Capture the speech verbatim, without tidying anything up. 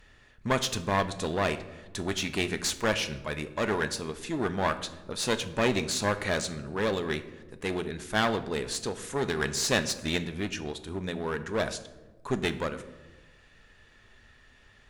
much to Bob's delight, to which he gave expression by the utterance of a few remarks of such biting sarcasm and raillery that they would infallibly have still further incensed the individuals to whom they were addressed, could they but have